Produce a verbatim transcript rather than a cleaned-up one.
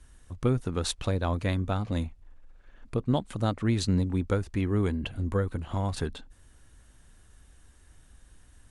Both of us played our game badly, but not for that reason need we both be ruined and broken-hearted.